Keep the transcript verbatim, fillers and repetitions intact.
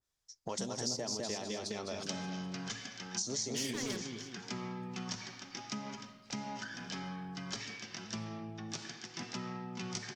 我真的很羡慕你有这样的执行力。